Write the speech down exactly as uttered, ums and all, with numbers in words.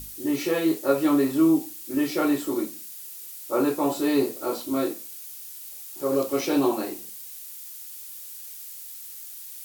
les chiens avions les os, les chats les souris. Il fallait penser à se mettre pour la prochaine en aide.